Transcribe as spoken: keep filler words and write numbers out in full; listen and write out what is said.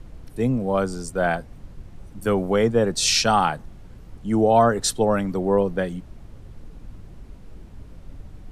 Thing was is that the way that it's shot, you are exploring the world that you